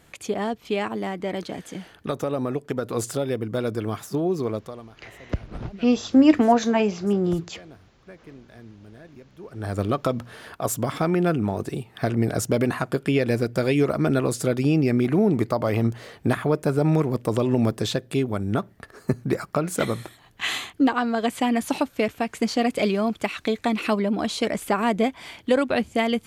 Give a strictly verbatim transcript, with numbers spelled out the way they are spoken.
اكتئاب في أعلى درجاته. لطالما لقبت أستراليا بالبلد المحظوظ ولطالما Весь мир можно изменить. لكن الآن منال يبدو أن هذا اللقب أصبح من الماضي. هل من أسباب حقيقية لهذا التغير أم أن الأستراليين يميلون بطبعهم نحو التذمر والتظلم والتشكي والنق لأقل سبب؟ نعم غسانة، صحف فيرفاكس نشرت اليوم تحقيقا حول مؤشر السعادة للربع الثالث